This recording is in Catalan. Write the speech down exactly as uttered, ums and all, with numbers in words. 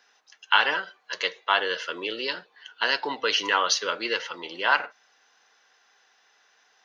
Ara, aquest pare de família ha de compaginar la seva vida familiar